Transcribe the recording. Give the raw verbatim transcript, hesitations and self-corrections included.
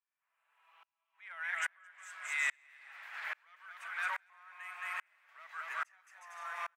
We are experts in rubber to metal bonding, rubber to Teflon.